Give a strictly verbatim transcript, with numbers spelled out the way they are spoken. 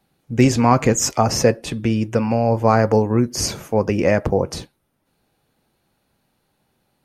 These markets are said to be the more viable routes for the airport.